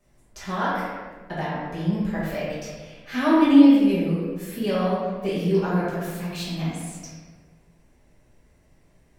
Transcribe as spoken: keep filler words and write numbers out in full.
Talk about being perfect. How many of you feel that you are a perfectionist?